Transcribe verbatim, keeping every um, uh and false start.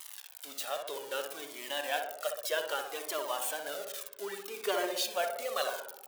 तुझ्या तोंडातून येणाऱ्या कच्च्या कांद्याच्या वासानं उलटी करावीशी वाटते मला.